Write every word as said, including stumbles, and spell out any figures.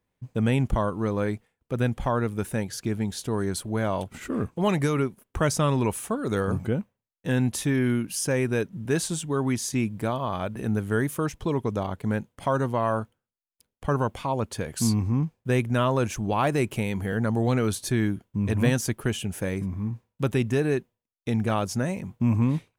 the main part really, but then part of the Thanksgiving story as well. Sure. I want to go to press on a little further. Okay. And to say that this is where we see God in the very first political document, part of our part of our politics. Mm-hmm. They acknowledged why they came here. Number one, it was to mm-hmm. advance the Christian faith, mm-hmm. but they did it in God's name. Mm-hmm.